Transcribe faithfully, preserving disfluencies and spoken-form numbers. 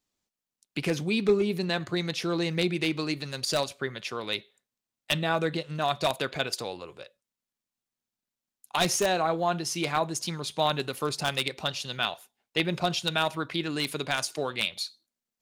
because we believed in them prematurely, and maybe they believed in themselves prematurely, and now they're getting knocked off their pedestal a little bit. I said I wanted to see how this team responded the first time they get punched in the mouth. They've been punched in the mouth repeatedly for the past four games.